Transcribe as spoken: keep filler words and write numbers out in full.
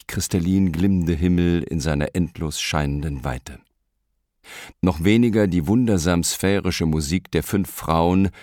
kristallin glimmende Himmel in seiner endlos scheinenden Weite. Noch weniger die wundersam sphärische Musik der fünf Frauen,